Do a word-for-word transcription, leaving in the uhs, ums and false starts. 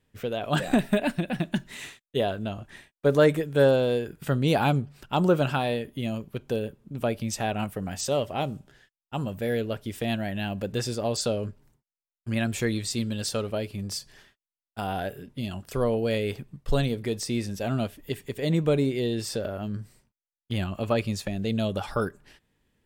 for that one. Yeah. yeah, no. But like the for me, I'm I'm living high, you know, with the Vikings hat on for myself. I'm I'm a very lucky fan right now, but this is also, I mean, I'm sure you've seen Minnesota Vikings uh, you know, throw away plenty of good seasons. I don't know if if, if anybody is um, you know, a Vikings fan, they know the hurt